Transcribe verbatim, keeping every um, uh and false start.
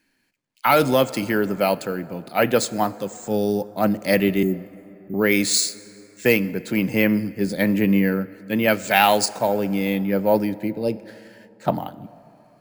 I would love to hear the Valtteri build. I just want the full unedited race thing between him, his engineer. Then you have Val's calling in. You have all these people. Like, come on.